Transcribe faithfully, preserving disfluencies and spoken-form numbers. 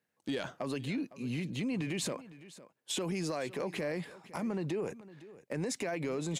Yeah. I was like, you, you, you need to do something. So he's like, okay, I'm going to do it. And this guy goes and